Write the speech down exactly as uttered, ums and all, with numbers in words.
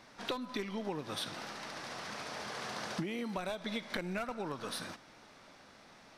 उत्तम तेलुगू बोलत असेल, मी बऱ्यापैकी कन्नड बोलत असेल,